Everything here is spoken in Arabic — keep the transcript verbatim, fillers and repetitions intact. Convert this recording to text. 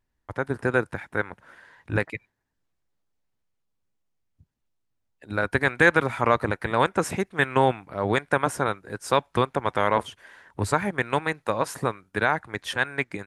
معتدل تقدر تحتمل. لكن لا تقدر تقدر تتحرك. لكن لو انت صحيت من النوم او انت مثلا اتصبت وانت ما تعرفش، وصاحي من النوم انت اصلا دراعك متشنج،